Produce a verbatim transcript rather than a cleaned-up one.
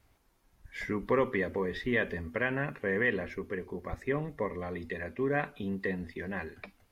Su propia poesía temprana revela su preocupación por la literatura intencional.